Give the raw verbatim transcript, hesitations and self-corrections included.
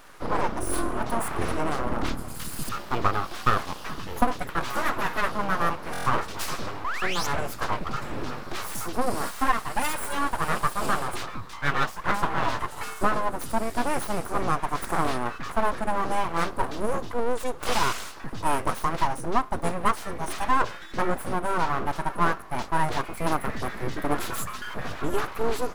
にひゃくにじゅっ